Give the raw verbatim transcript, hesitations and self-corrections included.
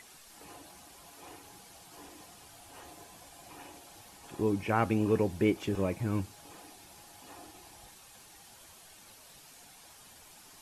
Little jobbing little bitches like him.